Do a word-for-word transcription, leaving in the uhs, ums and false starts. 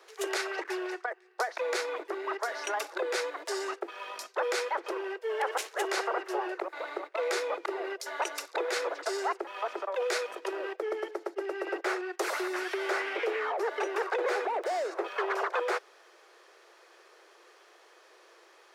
Fresh like